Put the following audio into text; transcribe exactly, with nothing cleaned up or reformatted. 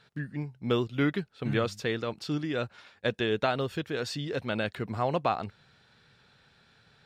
byen med lykke, som mm. vi også talte om tidligere, at øh, der er noget fedt ved at sige, at man er københavnerbarn.